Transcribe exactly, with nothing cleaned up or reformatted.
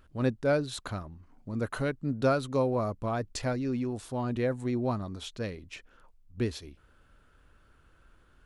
When it does come, when the curtain does go up, I tell you, you'll find every one on the stage busy.